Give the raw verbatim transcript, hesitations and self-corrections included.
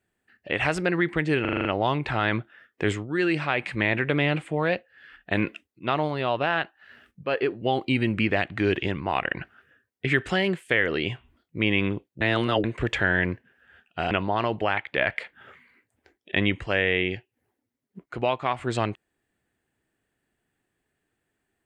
It hasn't been reprinted in a long time. There's really high commander demand for it. And not only all that, but it won't even be that good in Modern. If you're playing fairly, meaning one per turn uh, in a mono black deck, and you play Cabal Coffers on